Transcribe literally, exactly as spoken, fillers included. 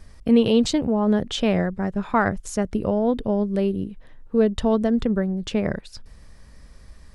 In the ancient walnut chair by the hearth sat the old, old lady who had told them to bring the chairs.